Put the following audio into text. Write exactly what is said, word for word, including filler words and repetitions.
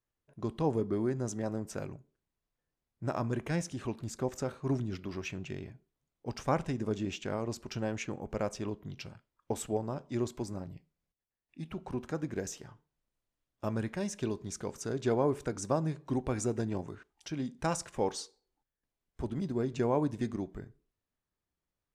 gotowe były na zmianę celu. Na amerykańskich lotniskowcach również dużo się dzieje. O czwartej dwadzieścia rozpoczynają się operacje lotnicze, osłona i rozpoznanie. I tu krótka dygresja. Amerykańskie lotniskowce działały w tak zwanych grupach zadaniowych, czyli task force. Pod Midway działały dwie grupy.